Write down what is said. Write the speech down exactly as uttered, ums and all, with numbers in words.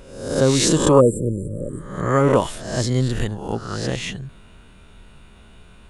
Uh, we slipped away from them and rode off as an independent organisation.